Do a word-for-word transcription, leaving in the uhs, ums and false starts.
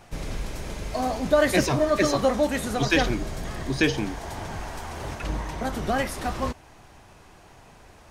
А, ударих се по кроната на дървото и се завъртях. Усещам го. Усещам го. Брат, ударих с капан.